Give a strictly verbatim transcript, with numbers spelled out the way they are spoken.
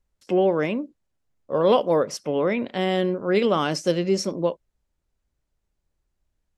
exploring, or a lot more exploring, and realized that it isn't what